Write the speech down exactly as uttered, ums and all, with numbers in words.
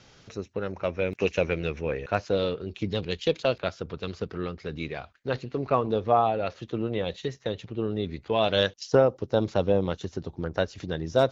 să spunem că avem tot ce avem nevoie ca să închidem recepția, ca să putem să preluăm clădirea. Ne așteptăm ca undeva la sfârșitul lunii acestea, începutul lunii viitoare, să putem să avem aceste documentații finalizate.